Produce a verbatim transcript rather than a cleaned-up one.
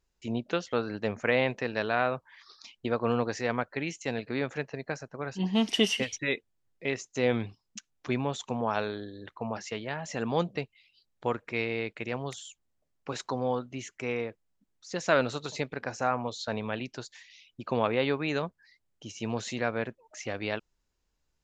tinitos, los del de enfrente, el de al lado. Iba con uno que se llama Cristian, el que vive enfrente de mi casa, ¿te acuerdas? Ujú, sí, sí. Este, este, fuimos como al, como hacia allá, hacia el monte, porque queríamos, pues como dizque, pues, ya saben, nosotros siempre cazábamos animalitos y como había llovido, quisimos ir a ver si había